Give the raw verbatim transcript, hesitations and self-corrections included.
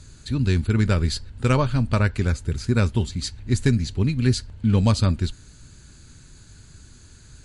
de enfermedades trabajan para que las terceras dosis estén disponibles lo más antes